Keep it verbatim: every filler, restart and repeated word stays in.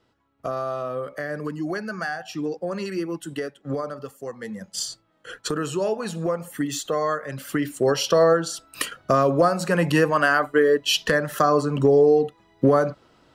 Uh, and when you win the match, you will only be able to get one of the four minions. So there's always one three star and three four stars. Uh, one's going to give on average ten thousand gold, one